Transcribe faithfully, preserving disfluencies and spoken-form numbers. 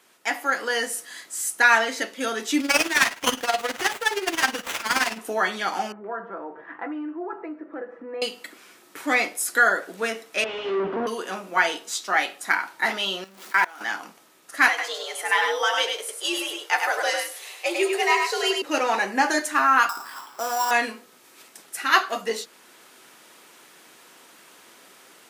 effortless, stylish appeal that you may not think of or just not even have the time for in your own wardrobe. I mean, who would think to put a snake print skirt with a blue and white striped top? I mean, I don't know. It's kind of genius, and I love it. It's easy, effortless, and you can actually put on another top on top of this